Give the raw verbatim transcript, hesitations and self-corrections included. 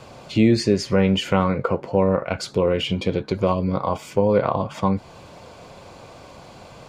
Uses range from corporeal exploration to the development of fully functional